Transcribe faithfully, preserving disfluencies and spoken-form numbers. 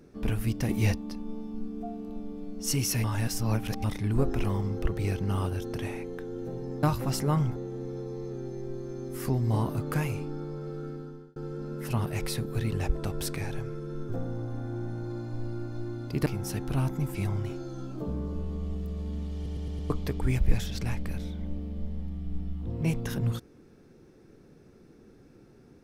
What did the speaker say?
Bravita eet. Sê sy Maya sal haar haar loopraam probeer nader trek. Die dag was lang. Voel ma oké? Vra ek so oor die laptopskerm. Die dag en sy praat nie veel nie. Ook die kweepers is lekker. Net genoeg